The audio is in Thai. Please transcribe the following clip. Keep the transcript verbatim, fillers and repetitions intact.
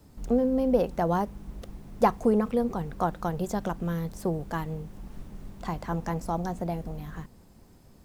ไม่ไม่เบรกแต่ว่าอยากคุยนอกเรื่องก่อนก่อนก่อนที่จะกลับมาสู่การถ่ายทำการซ้อมการแสดงตรงนี้ค่ะ